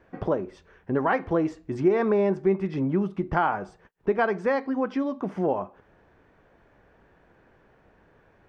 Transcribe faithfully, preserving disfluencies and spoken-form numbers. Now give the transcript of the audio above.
place. And the right place is Yeah Man's Vintage and Used Guitars. They got exactly what you're looking for.